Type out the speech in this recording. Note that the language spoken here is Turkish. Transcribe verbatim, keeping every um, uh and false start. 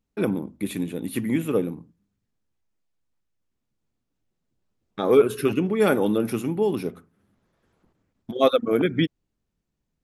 lirayla mı geçineceksin? iki bin yüz lirayla mı? Ha, öyle, çözüm bu yani. Onların çözümü bu olacak. Madem öyle